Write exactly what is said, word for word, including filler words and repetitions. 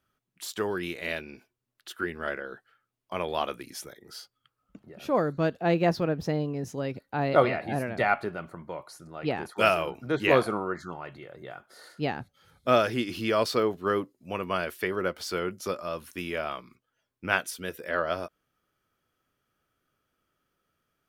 story and screenwriter on a lot of these things. Yeah. Sure, but I guess what I'm saying is like I oh yeah he's I don't adapted know. them from books and like yeah. this was oh, this yeah. was an original idea. Yeah, yeah. Uh, he he also wrote one of my favorite episodes of the um, Matt Smith era.